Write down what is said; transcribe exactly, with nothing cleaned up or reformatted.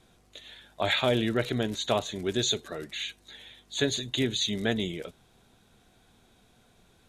I highly recommend starting with this approach, since it gives you many